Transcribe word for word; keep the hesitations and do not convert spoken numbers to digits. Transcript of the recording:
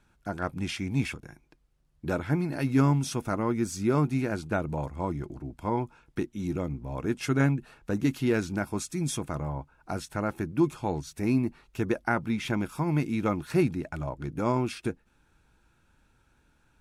عقب نشینی شدند. در همین ایام سفرای زیادی از دربارهای اروپا به ایران وارد شدند و یکی از نخستین سفرا از طرف دوک هالستین که به ابریشم خام ایران خیلی علاقه داشت،